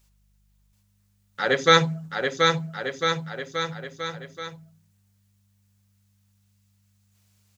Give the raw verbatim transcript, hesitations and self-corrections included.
عارفها عارفها عارفها عارفها عارفها عارفها